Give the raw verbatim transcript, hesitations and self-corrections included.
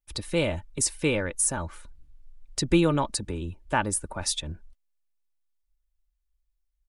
To fear is fear itself. To be or not to be, that is the question.